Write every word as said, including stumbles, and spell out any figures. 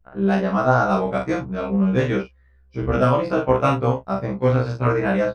la llamada a la vocación de algunos de ellos. Sus protagonistas, por tanto, hacen cosas extraordinarias